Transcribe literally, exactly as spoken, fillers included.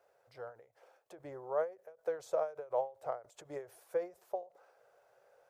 journey, to be right at their side at all times, to be a faithful